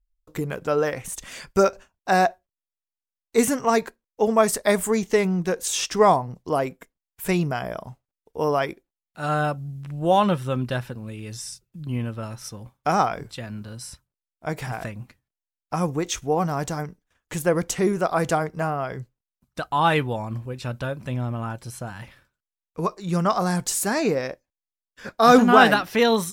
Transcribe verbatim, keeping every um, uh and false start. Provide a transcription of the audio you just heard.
looking at the list, but uh, isn't like almost everything that's strong like female or like? Uh, one of them definitely is universal. Oh, genders. Okay. I think. Oh, which one? I don't, because there are two that I don't know. The I one, which I don't think I'm allowed to say. What? You're not allowed to say it? Oh, no, that feels